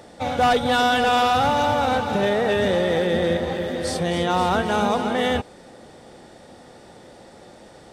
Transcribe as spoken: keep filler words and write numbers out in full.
दयाना थे सयाना में